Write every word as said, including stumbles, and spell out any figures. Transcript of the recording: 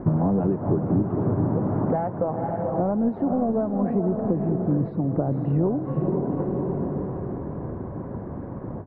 On a les produits, tout ça, tout ça. D'accord. Dans la mesure où on va manger des produits qui ne sont pas bio,